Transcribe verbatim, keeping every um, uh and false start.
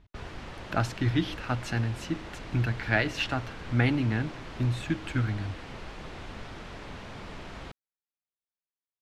Das Gericht hat seinen Sitz in der Kreisstadt Meiningen in Südthüringen.